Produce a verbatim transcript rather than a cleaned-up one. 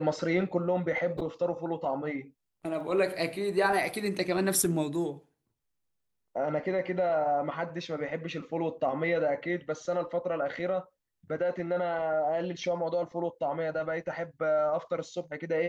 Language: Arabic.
المصريين كلهم بيحبوا يفطروا فول وطعميه. انا بقول لك اكيد، يعني اكيد انت كمان نفس الموضوع. انا كده كده محدش ما بيحبش الفول والطعميه ده اكيد، بس انا الفتره الاخيره بدات ان انا اقلل شويه موضوع الفول والطعميه ده، بقيت احب افطر الصبح كده ايه